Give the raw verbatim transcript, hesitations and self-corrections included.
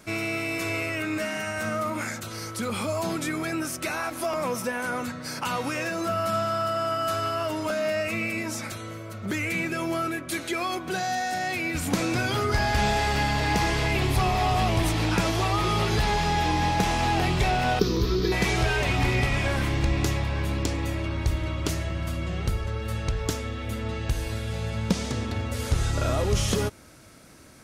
now to hold you when the sky falls down. I will always be the one who took your place. When the rain falls, I won't let go. Stay right here. I will show